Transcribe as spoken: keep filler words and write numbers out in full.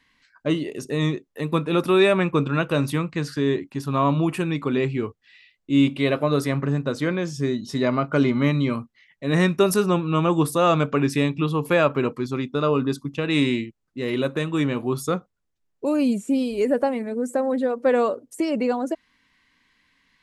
Ay, es- eh, encont- el otro día me encontré una canción que, se, que sonaba mucho en mi colegio y que era cuando hacían presentaciones, se, se llama Calimenio. En ese entonces no, no me gustaba, me parecía incluso fea, pero pues ahorita la volví a escuchar y, y ahí la tengo y me gusta. Uy, sí, esa también me gusta mucho, pero sí, digamos